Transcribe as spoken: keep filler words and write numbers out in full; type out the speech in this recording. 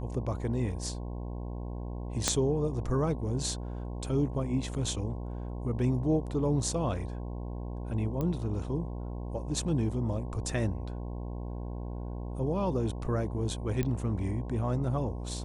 of the buccaneers. He saw that the piraguas, towed by each vessel, were being warped alongside, and he wondered a little what this manoeuvre might portend. A while those piraguas were hidden from view behind the hulls.